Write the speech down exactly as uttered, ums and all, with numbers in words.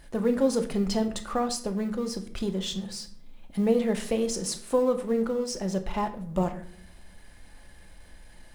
The wrinkles of contempt crossed the wrinkles of peevishness, and made her face as full of wrinkles as a pat of butter.